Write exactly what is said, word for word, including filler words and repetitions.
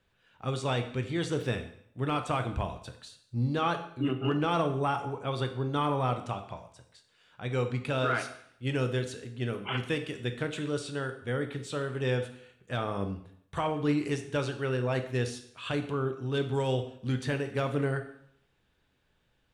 I was like, but here's the thing. We're not talking politics. Not, mm-hmm. we're not allowed. I was like, we're not allowed to talk politics. I go, because, right. you know, there's, you know, you think the country listener, very conservative, um, probably is, doesn't really like this hyper liberal lieutenant governor.